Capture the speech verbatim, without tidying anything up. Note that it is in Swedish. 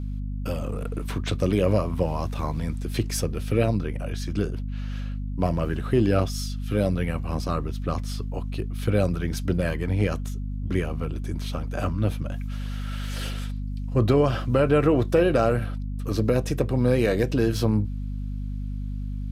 uh, fortsätta leva var att han inte fixade förändringar i sitt liv. Mamma ville skiljas, förändringar på hans arbetsplats och förändringsbenägenhet blev väldigt intressant ämne för mig. Och då började jag rota i det där och så började jag titta på mitt eget liv som